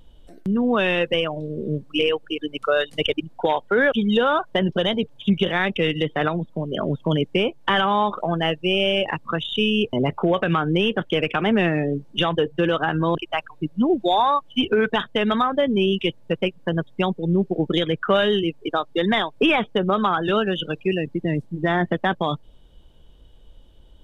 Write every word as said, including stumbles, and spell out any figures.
Nous, euh, ben, on, on voulait offrir une école, une académie de coiffure. Puis là, ça nous prenait des plus grands que le salon où ce qu'on, où ce qu'on était. Alors, on avait approché la coop à un moment donné parce qu'il y avait quand même un genre de Dolorama qui était à côté de nous, voir si eux partaient à un moment donné, que peut-être c'est une option pour nous pour ouvrir l'école éventuellement. Et à ce moment-là, là, je recule un peu d'un six ans, sept ans passés.